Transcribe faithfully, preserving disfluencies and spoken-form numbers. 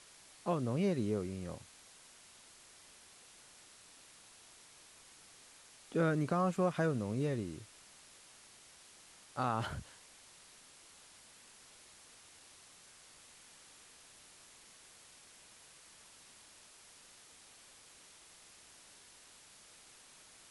哦，农业里也有应用。呃，你刚刚说还有农业里啊，